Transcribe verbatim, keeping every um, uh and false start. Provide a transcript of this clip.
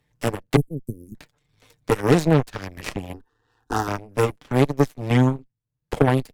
and it didn't work. There is no time machine. Um, they created this new point